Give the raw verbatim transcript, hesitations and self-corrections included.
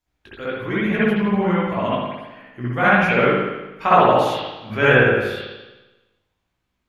at Green Hills Memorial Park in Rancho Palos Verdes.